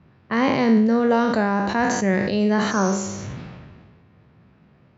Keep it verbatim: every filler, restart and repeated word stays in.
I am no longer a partner in the house.